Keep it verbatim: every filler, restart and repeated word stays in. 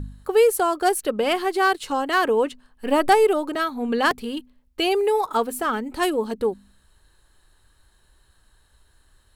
એકવીસ ઓગસ્ટ બે હજાર છના રોજ હૃદયરોગના હુમલાથી તેમનું અવસાન થયું હતું.